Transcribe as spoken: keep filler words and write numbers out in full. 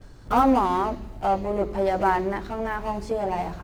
อ๋อหมอบุรุษพยาบาลนะข้างหน้าห้องชื่ออะไรอะคะ